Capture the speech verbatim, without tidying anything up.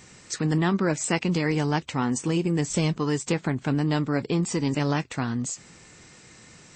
when the number of secondary electrons leaving the sample is different from the number of incident electrons.